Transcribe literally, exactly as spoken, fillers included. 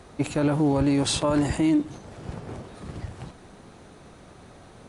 له ولي الصالحين